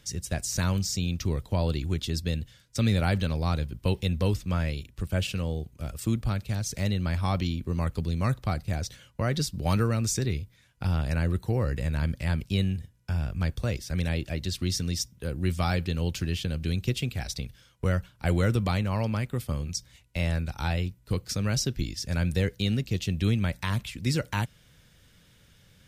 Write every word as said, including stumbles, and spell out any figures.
It's that sound scene tour quality, which has been something that I've done a lot of in both my professional uh, food podcasts and in my hobby Remarkably Mark podcast, where I just wander around the city uh, and I record and I'm am in uh, my place. I mean, I, I just recently uh, revived an old tradition of doing kitchen casting, where I wear the binaural microphones and I cook some recipes, and I'm there in the kitchen doing my actual. These are act.